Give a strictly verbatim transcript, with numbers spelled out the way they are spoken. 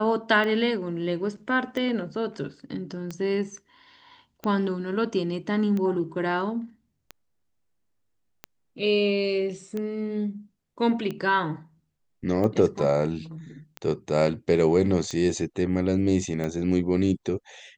botar el ego, el ego es parte de nosotros. Entonces, cuando uno lo tiene tan involucrado, es mm, complicado, No, es total, complicado. total. Pero bueno, sí, ese tema de las medicinas es muy bonito